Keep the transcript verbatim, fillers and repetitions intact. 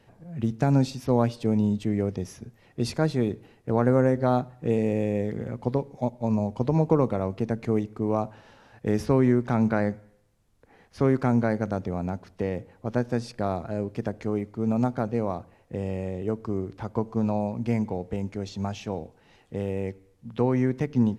利他の思想は非常に重要です。しかし我々が、えー、子どの子供頃から受けた教育は、えー、そういう考えそういう考え方ではなくて、私たちが受けた教育の中では、えー、よく他国の言語を勉強しましょう、えー、どういうテクニッ